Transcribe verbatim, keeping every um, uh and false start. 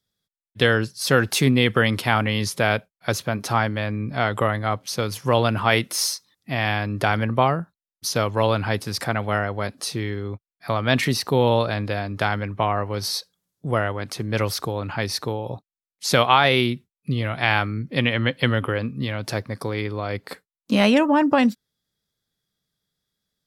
There's sort of two neighboring counties that I spent time in uh, growing up. So it's Rowland Heights and Diamond Bar. So Rowland Heights is kind of where I went to elementary school, and then Diamond Bar was where I went to middle school and high school. So I, you know, am an Im- immigrant, you know, technically, like... Yeah, you're one point